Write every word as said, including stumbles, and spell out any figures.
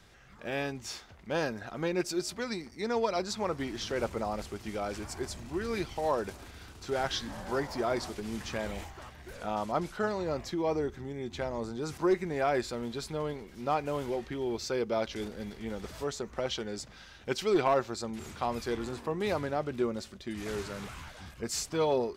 And man, I mean, it's it's really, you know what? I just want to be straight up and honest with you guys. It's it's really hard to actually break the ice with a new channel. Um, I'm currently on two other community channels, and just breaking the ice, I mean, just knowing, not knowing what people will say about you, and, and you know, the first impression is, it's really hard for some commentators. And for me, I mean, I've been doing this for two years, and it's still,